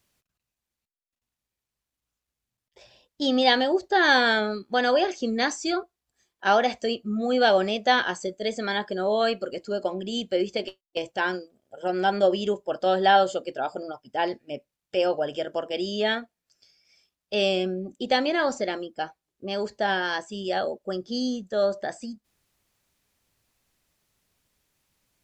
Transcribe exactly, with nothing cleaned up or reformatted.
Y mira, me gusta, bueno, voy al gimnasio, ahora estoy muy vagoneta, hace tres semanas que no voy porque estuve con gripe, viste que, que están rondando virus por todos lados, yo que trabajo en un hospital me pego cualquier porquería. Em, y también hago cerámica, me gusta así, hago cuenquitos, tacitas.